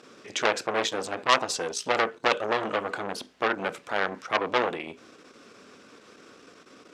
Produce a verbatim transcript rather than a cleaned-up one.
a true explanation as a hypothesis, let, let alone overcome its burden of prior probability.